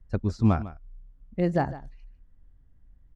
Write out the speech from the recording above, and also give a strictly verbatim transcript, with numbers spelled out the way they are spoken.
se acostumar. Exato.